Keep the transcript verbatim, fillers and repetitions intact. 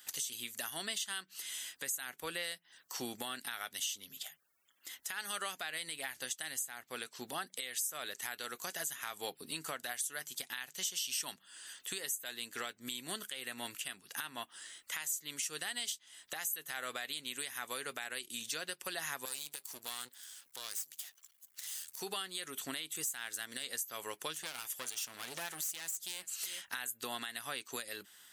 ارتش هفدهمش هم به سرپل کوبان عقب نشینی میکرد. تنها راه برای نگه داشتن سرپل کوبان ارسال تدارکات از هوا بود. این کار در صورتی که ارتش ششم توی استالینگراد میمون غیر ممکن بود، اما تسلیم شدنش دست ترابری نیروی هوایی رو برای ایجاد پل هوایی به کوبان باز میکرد. کوبان یه رودخونه‌ای توی سرزمینای استاوروپول توی قفقاز شمالی در روسیه است که از دامنه‌های کوه ال